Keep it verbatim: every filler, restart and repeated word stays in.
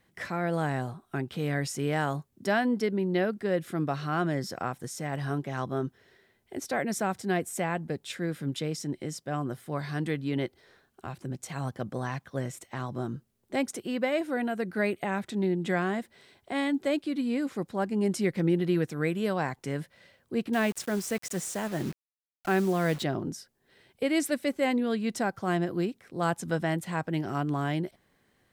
Carlisle on K R C L. Done Did Me No Good from Bahamas off the Sad Hunk album. And starting us off tonight, Sad But True from Jason Isbell and the four hundred unit off the Metallica Blacklist album. Thanks to eBay for another great afternoon drive. And thank you to you for plugging into your community with Radioactive, weeknights from six to seven. I'm Laura Jones. It is the fifth annual Utah Climate Week. Lots of events happening online.